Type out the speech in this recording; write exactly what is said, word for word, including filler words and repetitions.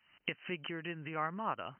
It figured in the Armada.